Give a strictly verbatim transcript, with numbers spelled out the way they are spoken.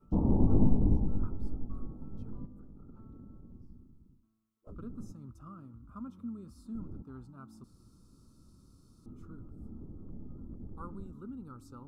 But at the same time, how much can we assume that there is an absolute truth? Are we limiting ourselves